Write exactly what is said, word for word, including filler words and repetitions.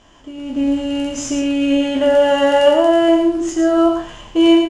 di silenzio